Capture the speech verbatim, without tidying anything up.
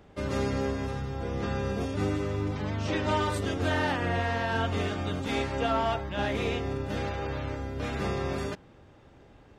She lost a man in the deep dark night.